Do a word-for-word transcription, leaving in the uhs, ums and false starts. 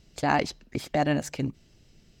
klar, ich, ich werde das Kind